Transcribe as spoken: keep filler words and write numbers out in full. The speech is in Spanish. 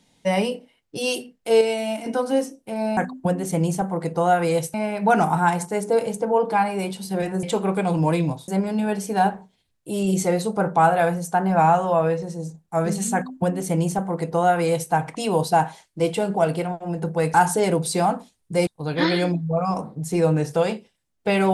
de ahí. Y eh, entonces, eh, como de ceniza porque todavía es, eh, bueno, ajá, este, este, este volcán y de hecho se ve, de hecho creo que nos morimos. Es de mi universidad y se ve súper padre, a veces está nevado, a veces, es- a veces saca un buen de ceniza porque todavía está activo, o sea, de hecho en cualquier momento puede hacer erupción, de, o sea, creo que yo me muero, sí, donde estoy, pero